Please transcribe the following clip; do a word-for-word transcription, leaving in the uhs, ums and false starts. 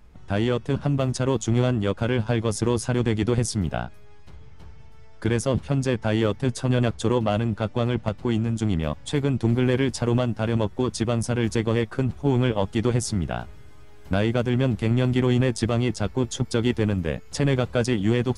다이어트 한방차로 중요한 역할을 할 것으로 사료되기도 했습니다. 그래서 현재 다이어트 천연약초로 많은 각광을 받고 있는 중이며 최근 둥글레를 차로만 다려먹고 지방살을 제거해 큰 호응을 얻기도 했습니다. 나이가 들면 갱년기로 인해 지방이 자꾸 축적이 되는데 체내각까지 유해독